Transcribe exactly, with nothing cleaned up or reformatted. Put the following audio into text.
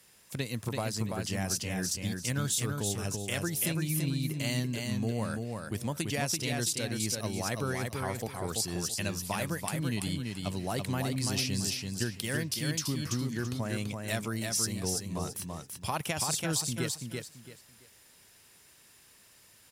Improvising over jazz standards, the Inner Circle has everything you need and more. With monthly jazz standard studies, a library of powerful courses, and a vibrant community of like-minded musicians, you're guaranteed to improve your playing every single month. Podcast listeners can get